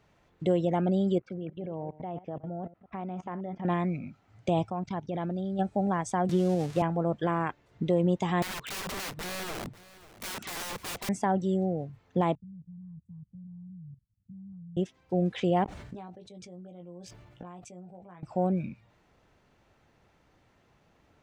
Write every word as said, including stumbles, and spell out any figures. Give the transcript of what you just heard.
โดยเยอรมนียึดทวีปยุโรปได้เกือบหมดภายในสามเดือนเท่านั้นแต่กองทัพเยอรมนียังคงล่าชาวยิวอย่างบ่ลดละโดยมีทหารชาวยิวหลายกรุงเคียฟยาวไปจนถึงเบลารุสหลายถึงหกล้านคน